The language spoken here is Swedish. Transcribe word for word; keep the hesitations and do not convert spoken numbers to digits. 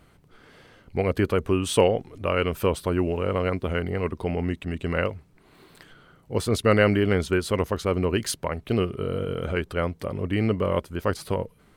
Många tittar på U S A. Där är den första gjord redan räntehöjningen och det kommer mycket, mycket mer. Och sen som jag nämnde inledningsvis så har då faktiskt även då Riksbanken nu eh, höjt räntan. Och det innebär att vi faktiskt har